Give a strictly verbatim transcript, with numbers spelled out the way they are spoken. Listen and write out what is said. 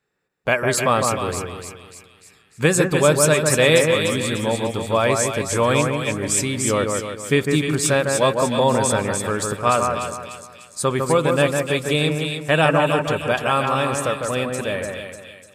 Bet responsibly. Visit the website today or use your mobile device to join and receive your fifty percent welcome bonus on your first deposit. So before the next big game, head on over to Bet Online and start playing today.